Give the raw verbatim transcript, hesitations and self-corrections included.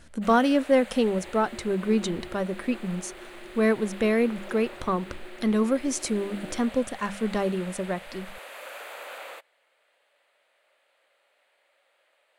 The body of their king was brought to Agrigent by the Cretans, where it was buried with great pomp, and over his tomb a temple to Aphrodite was erected.